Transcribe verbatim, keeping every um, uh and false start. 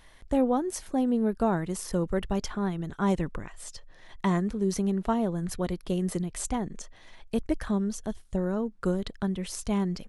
Their once flaming regard is sobered by time in either breast, and losing in violence what it gains in extent, it becomes a thorough good understanding